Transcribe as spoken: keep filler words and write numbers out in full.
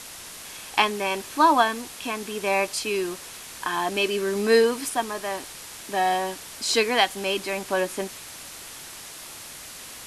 And then phloem can be there to uh, maybe remove some of the, the sugar that's made during photosynthesis